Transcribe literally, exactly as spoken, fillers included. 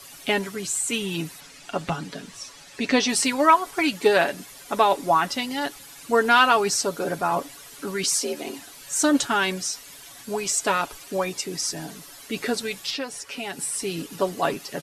and receive abundance. Because you see, we're all pretty good about wanting it. We're not always so good about receiving it. Sometimes we stop way too soon because we just can't see the light at